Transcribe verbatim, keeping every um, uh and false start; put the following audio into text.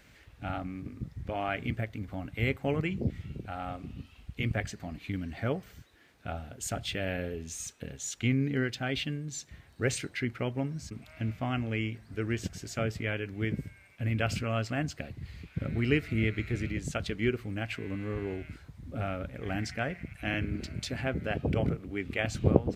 um, by impacting upon air quality, um, impacts upon human health, uh, such as uh, skin irritations, respiratory problems, and finally the risks associated with an industrialised landscape. Uh, we live here because it is such a beautiful natural and rural uh, landscape, and to have that dotted with gas wells